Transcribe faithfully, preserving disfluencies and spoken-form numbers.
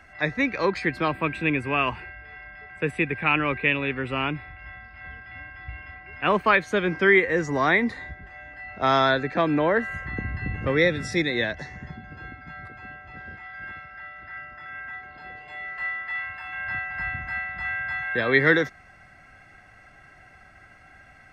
I think Oak Street's malfunctioning as well. So I see the Conrail cantilevers on. L five seventy-three is lined uh, to come north, but we haven't seen it yet. Yeah, we heard it.